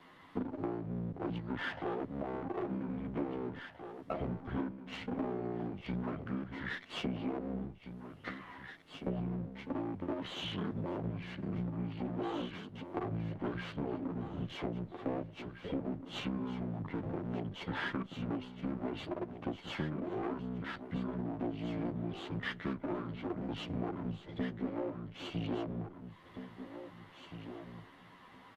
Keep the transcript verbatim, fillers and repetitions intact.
Also wir schreiben mal alle Lieder komplett äh, synergetisch zusammen. Und äh, das ist eben alles irgendwie so am Rechner einen Song vorzuproduzieren und den anderen zu schicken, dass die was ab dazu einspielen oder so. Das entsteht eigentlich alles mal im Programm zusammen.